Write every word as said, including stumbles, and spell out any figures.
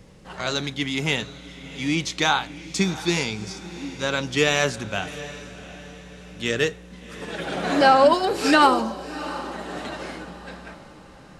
All right, let me give you a hint. You each got two things that I'm jazzed about. Get it? No. No.